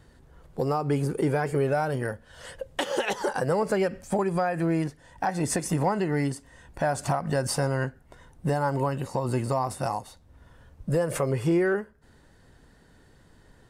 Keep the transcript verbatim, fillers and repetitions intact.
will not be evacuated out of here. And then once I get forty-five degrees, actually sixty-one degrees past top dead center, then I'm going to close the exhaust valves. Then from here